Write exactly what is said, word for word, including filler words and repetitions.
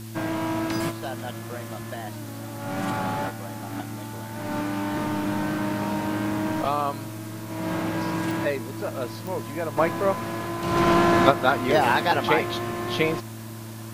Decided not to bring my fastest. I'll bring my Michelin. Um. Hey, what's up? Uh, Smoke, you got a mic, bro? Not, not you. Yeah, I got a mic. Change.